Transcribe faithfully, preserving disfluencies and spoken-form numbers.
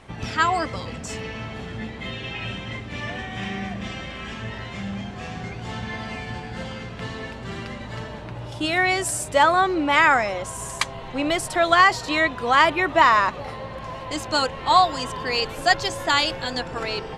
Powerboat. Here is Stella Maris. We missed her last year. Glad you're back. This boat always creates such a sight on the parade